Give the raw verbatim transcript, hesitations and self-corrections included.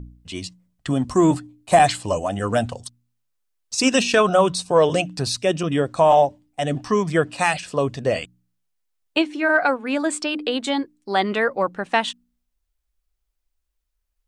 to improve cash flow on your rentals. See the show notes for a link to schedule your call and improve your cash flow today. If you're a real estate agent, lender, or professional,